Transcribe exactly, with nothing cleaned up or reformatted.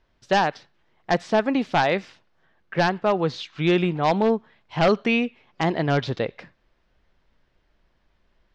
that at seventy-five, Grandpa was really normal, healthy, and energetic.